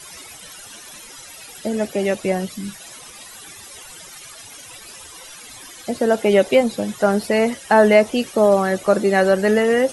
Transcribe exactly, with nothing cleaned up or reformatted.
Es lo que yo pienso. Eso es lo que yo pienso. Entonces hablé aquí con el coordinador del E D